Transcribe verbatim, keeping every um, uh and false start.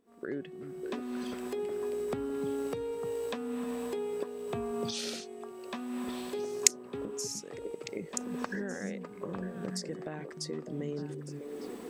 Rude. Let's see. Alright, well, let's get back to the main